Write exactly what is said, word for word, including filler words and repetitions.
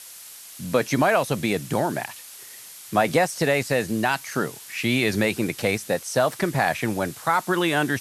But you might also be a doormat. My guest today says not true. She is making the case that self-compassion, when properly understood,